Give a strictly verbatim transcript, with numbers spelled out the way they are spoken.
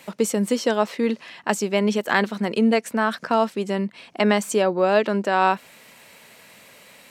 ein bisschen sicherer fühle, als wenn ich jetzt einfach einen Index nachkaufe, wie den M S C I World und da